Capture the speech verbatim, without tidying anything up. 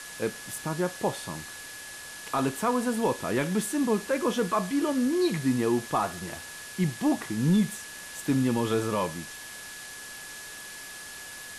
stawia posąg, ale cały ze złota, jakby symbol tego, że Babilon nigdy nie upadnie i Bóg nic z tym nie może zrobić.